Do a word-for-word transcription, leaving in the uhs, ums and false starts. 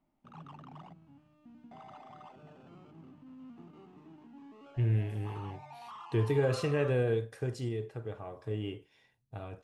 嗯嗯嗯，对，这个现在的科技特别好，可以呃